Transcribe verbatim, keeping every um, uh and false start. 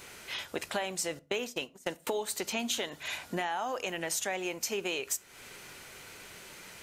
with claims of beatings and forced detention now in an Australian T V experience.